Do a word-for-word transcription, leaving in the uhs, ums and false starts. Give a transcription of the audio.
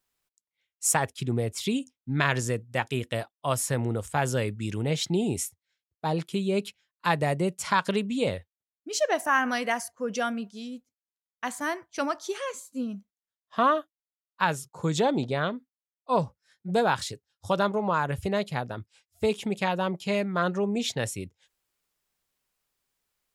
صد کیلومتری مرز دقیق آسمون و فضای بیرونش نیست، بلکه یک عدد تقریبیه. میشه بفرمایید از کجا میگید؟ اصلا شما کی هستین؟ ها؟ از کجا میگم؟ اوه ببخشید، خودم رو معرفی نکردم. فکر میکردم که من رو میشناسید.